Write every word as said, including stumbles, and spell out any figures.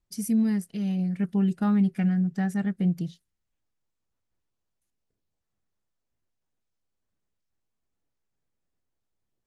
Muchísimo es, eh, República Dominicana, no te vas a arrepentir.